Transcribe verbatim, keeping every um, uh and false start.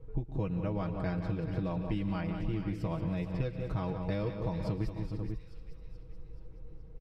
ผู้คนระหว่างการเฉลิมฉลองปีใหม่ที่รีสอร์ทในเทือกเขาแอลป์ของสวิส